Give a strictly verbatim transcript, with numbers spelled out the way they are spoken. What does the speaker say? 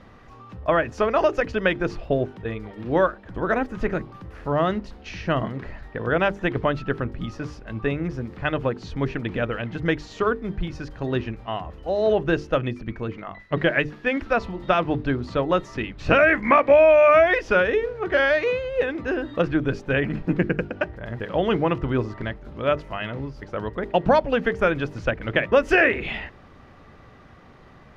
All right, so now let's actually make this whole thing work. So we're gonna have to take like front chunk. Okay, we're gonna have to take a bunch of different pieces and things and kind of like smush them together and just make certain pieces collision off. All of this stuff needs to be collision off. Okay, I think that's what that will do. So let's see. Save my boy, save. Okay, and uh, let's do this thing. okay. okay, only one of the wheels is connected, but that's fine. I'll just fix that real quick. I'll properly fix that in just a second. Okay, let's see.